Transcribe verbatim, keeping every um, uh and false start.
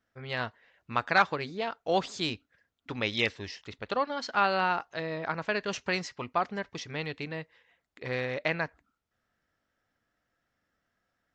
με μια μακρά χορηγία, όχι του μεγέθους της Πετρώνας, αλλά ε, αναφέρεται ως principal partner, που σημαίνει ότι είναι ε, ένα